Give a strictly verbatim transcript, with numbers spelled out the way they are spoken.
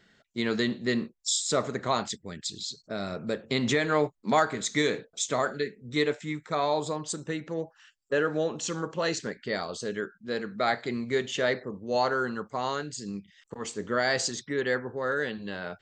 you know, then then suffer the consequences. Uh, but in general, market's good. Starting to get a few calls on some people that are wanting some replacement cows that are that are back in good shape with water in their ponds. And of course, the grass is good everywhere. And uh,